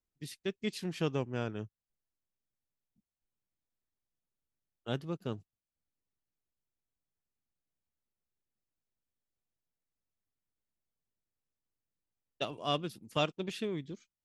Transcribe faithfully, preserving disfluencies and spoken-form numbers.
Bisiklet geçirmiş adam yani. Hadi bakalım. Ya abi farklı bir şey uydur.